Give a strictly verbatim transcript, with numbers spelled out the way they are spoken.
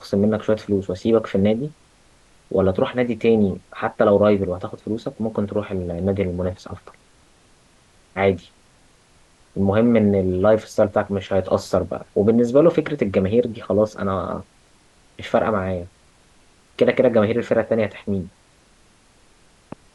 اخصم منك شويه فلوس واسيبك في النادي، ولا تروح نادي تاني حتى لو رايفل وهتاخد فلوسك، ممكن تروح النادي المنافس افضل عادي. المهم ان اللايف ستايل بتاعك مش هيتأثر بقى. وبالنسبة له فكرة الجماهير دي خلاص انا مش فارقة معايا، كده كده جماهير الفرقة التانية هتحميني.